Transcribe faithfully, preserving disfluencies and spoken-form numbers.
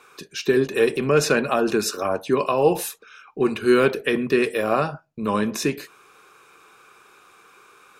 stellt er immer sein altes Radio auf und hört N D R neunzig